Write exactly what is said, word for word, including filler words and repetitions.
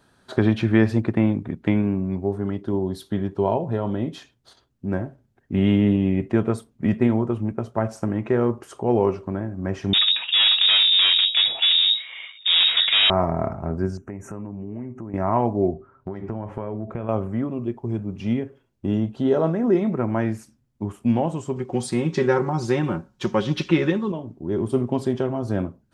que a gente vê assim que tem, que tem envolvimento espiritual realmente, né? E tem outras, e tem outras muitas partes também que é o psicológico, né? Mexe muito, a- às vezes pensando muito em algo, ou então foi algo que ela viu no decorrer do dia e que ela nem lembra, mas o nosso subconsciente ele armazena. Tipo, a gente querendo ou não, o subconsciente armazena.